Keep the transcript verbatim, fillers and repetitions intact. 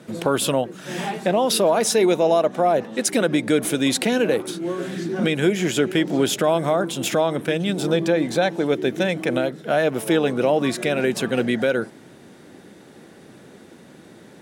personal. And also, I say with a lot of pride, it's going to be good for these candidates. I mean, Hoosiers are people with strong hearts and strong opinions, and they tell you exactly what they think, and I, I have a feeling that all these candidates are going to be better.